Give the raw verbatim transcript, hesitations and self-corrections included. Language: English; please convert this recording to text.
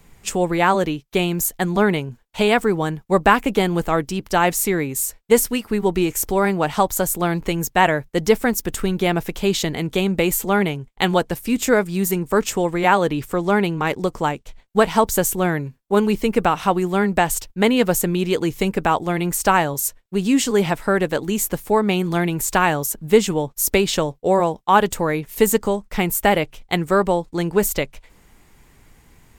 virtual reality, games, and learning. Hey everyone, we're back again with our deep dive series. This week we will be exploring what helps us learn things better, the difference between gamification and game-based learning, and what the future of using virtual reality for learning might look like. What helps us learn? When we think about how we learn best, many of us immediately think about learning styles. We usually have heard of at least the four main learning styles: visual, spatial, oral, auditory, physical, kinesthetic, and verbal, linguistic.